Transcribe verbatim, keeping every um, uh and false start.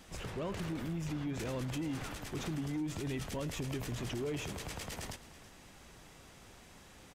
It's a relatively easy to use L M G, which can be used in a bunch of different situations.